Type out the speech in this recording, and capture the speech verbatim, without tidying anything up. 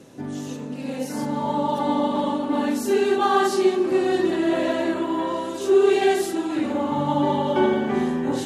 주께서 말씀하신 그대로 주 예수여